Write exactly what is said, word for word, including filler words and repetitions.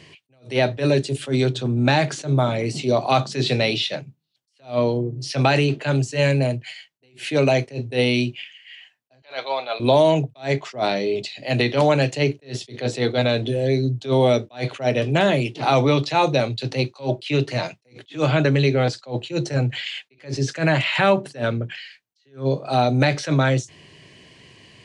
you know, the ability for you to maximize your oxygenation. So somebody comes in and they feel like that they are going to go on a long bike ride and they don't want to take this because they're going to do, do a bike ride at night. I will tell them to take C O Q ten, take two hundred milligrams C O Q ten, because it's going to help them to uh, maximize